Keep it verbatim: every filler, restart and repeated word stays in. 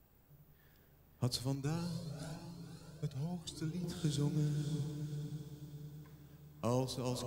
Had ze vandaag het hoogste lied gezongen, als ze als